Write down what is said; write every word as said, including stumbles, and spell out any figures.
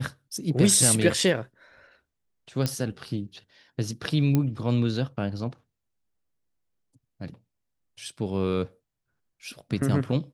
C'est hyper Oui, c'est cher, super mais cher. tu vois, c'est ça le prix. Vas-y, prix moule Grande Mother, par exemple. Allez, juste pour, euh, juste pour péter un plomb.